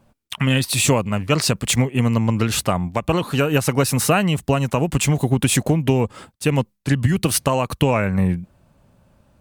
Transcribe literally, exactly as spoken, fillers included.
У меня есть еще одна версия, почему именно Мандельштам. Во-первых, я, я согласен с Аней в плане того, почему в какую-то секунду тема трибьютов стала актуальной.